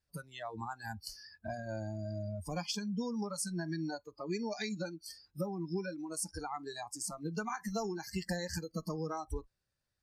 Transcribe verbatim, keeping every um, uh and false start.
ومعنا فرح شندول مراسلنا من تطاوين، وايضا ضوء الغولة المنسق العام للاعتصام. نبدا معك ضوء، الحقيقه اخر التطورات